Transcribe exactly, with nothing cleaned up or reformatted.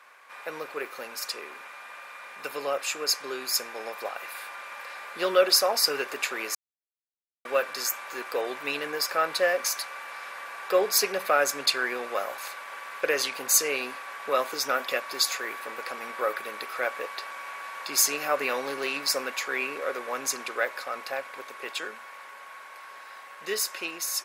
And look what it clings to. The voluptuous blue symbol of life. You'll notice also that the tree is... What does the gold mean in this context? Gold signifies material wealth. But as you can see, wealth has not kept this tree from becoming broken and decrepit. Do you see how the only leaves on the tree are the ones in direct contact with the picture? This piece